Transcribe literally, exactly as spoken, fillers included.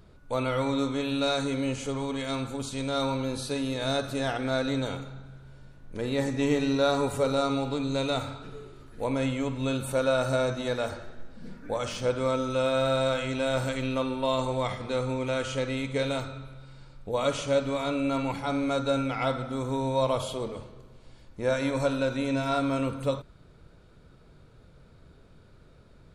ونعوذ بالله من شرور أنفسنا ومن سيئات أعمالنا، من يهده الله فلا مضل له ومن يضلل فلا هادي له، وأشهد أن لا إله إلا الله وحده لا شريك له، وأشهد أن محمدًا عبده ورسوله. يا أيها الذين آمنوا اتقوا